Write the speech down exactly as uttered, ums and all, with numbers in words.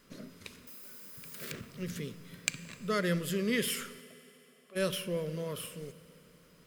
Enfim, daremos início. Peço ao nosso